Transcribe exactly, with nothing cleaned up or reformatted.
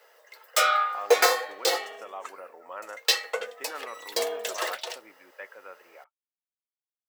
Al nord-oest de l'Àgora romana s'estenen les ruïnes de la vasta biblioteca d'Adrià.